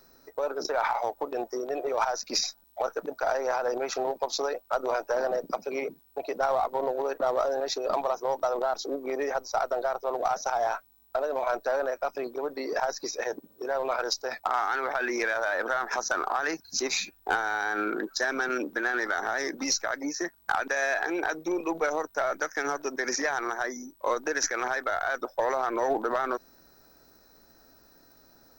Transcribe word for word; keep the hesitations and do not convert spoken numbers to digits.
weerarka isaga xaxo ku dhintay nin iyo xaaskiis marka dibka ay halay meesha uu qabsaday cad waxaan taaganahay qafkii ninkii dhaawac buu noqday dhaawacada meesha ambulance loo qaaday gaar soo geeday hadda saacadan gaarta lagu aasaxaya anaga waxaan taaganahay qafkii gabadhii xaaskiis ahayd ilaahay una xariistay aniga waxa la yiraahdaa Ibrahim Xasan Ali chief aan chairman banaani bahay biiska cagiisa ada an adduun u baa horta dadkan hadda darisyahan nahay oo dariska nahay baa aad xoolaha noogu dhibaan